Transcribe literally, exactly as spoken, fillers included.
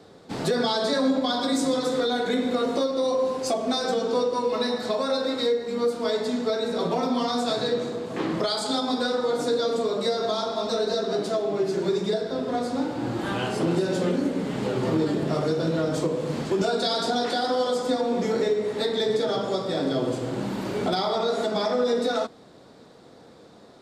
જેમ આજે હું પાંત્રીસ વર્ષ પહેલા ડ્રીમ કરતો તો, સપના જોતો તો, મને ખબર હતી કે એક દિવસ હું અચીવ કરીશ. અભણ માણસ આજે પ્રાર્થનામાં દર વર્ષે જાઉં છું. અગિયાર બાર પંદર હજાર બચ્ચાઓ હોય છે. બધી ગયા તમે પ્રાર્થના સમજ્યા છો ને? આ બે ત્રણ જણા છો. હું દર ચાર છેલ્લા ચાર વર્ષથી હું એક લેક્ચર આપવા ત્યાં જાઉં છું. અને આ વર્ષે મારો લેક્ચર